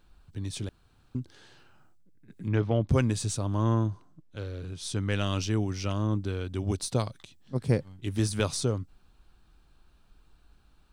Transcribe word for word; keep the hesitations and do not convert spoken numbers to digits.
péninsule ne vont pas nécessairement euh, se mélanger aux gens de, de Woodstock. Okay. Et vice-versa.